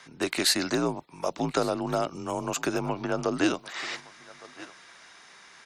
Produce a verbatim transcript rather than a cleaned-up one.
de que si el dedo apunta a la luna, no nos quedemos mirando al dedo.